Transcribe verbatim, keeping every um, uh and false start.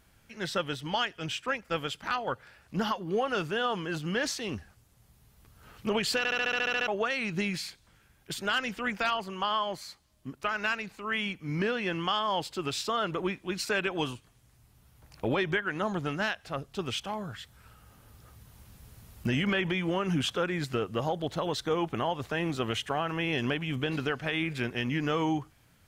greatness of his might and strength of his power. Not one of them is missing. Then we set away these, it's ninety-three thousand miles, ninety-three million miles to the sun, but we, we said it was a way bigger number than that to, to the stars. Now, you may be one who studies the, the Hubble telescope and all the things of astronomy, and maybe you've been to their page and, and you know